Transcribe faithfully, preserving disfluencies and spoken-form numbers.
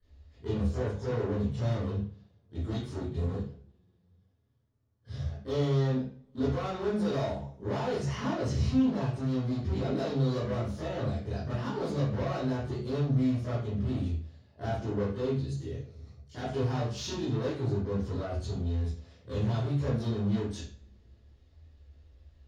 In the fourth quarter, when he counted, the Greek Freak did it. And LeBron wins it all. Why is, how is he not the M V P? I'm not even a LeBron fan like that, but how is LeBron not the M V fucking P after what they just did? After how shitty the Lakers have been for the last two years, and how he comes in in year two.